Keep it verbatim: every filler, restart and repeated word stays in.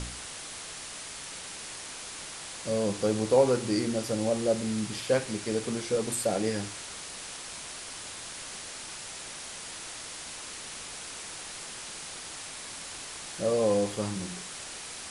اه طيب، وتقعد قد ايه مثلا، ولا بال- بالشكل كده كل شويه ابص عليها؟ اه فاهمك.